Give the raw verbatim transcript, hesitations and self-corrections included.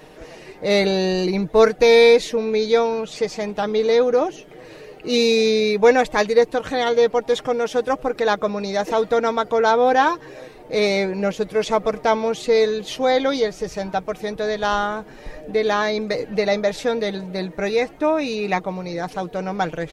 El importe es un millón sesenta mil euros y bueno, está el director general de deportes con nosotros porque la comunidad autónoma colabora. Eh, nosotros aportamos el suelo y el sesenta por ciento de la, de la, de la inversión del, del proyecto y la comunidad autónoma el resto.